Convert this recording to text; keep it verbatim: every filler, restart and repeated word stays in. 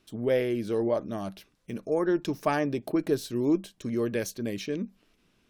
Waze or whatnot. In order to find the quickest route to your destination,